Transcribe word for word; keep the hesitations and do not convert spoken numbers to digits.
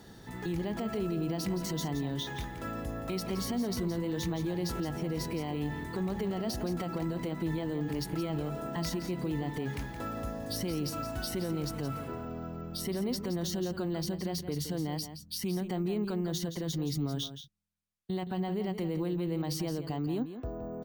Hidrátate y vivirás muchos años. Estar sano es uno de los mayores placeres que hay, como te darás cuenta cuando te ha pillado un resfriado, así que cuídate. seis. Ser honesto. Ser honesto no solo con las otras personas, sino también con nosotros mismos. ¿La panadera te devuelve demasiado cambio?